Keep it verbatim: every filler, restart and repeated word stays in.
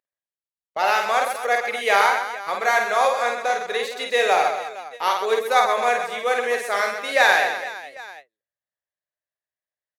परामर्श प्रक्रिया हमरा नव अंतर्दृष्टि देलक आ ओहिसँ हमर जीवन में शांति आयल।